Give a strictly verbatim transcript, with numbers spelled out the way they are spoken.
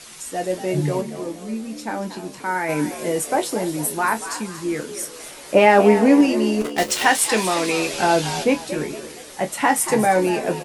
that have been going through a really challenging time, especially in these last two years. And we really need a testimony of victory, a testimony of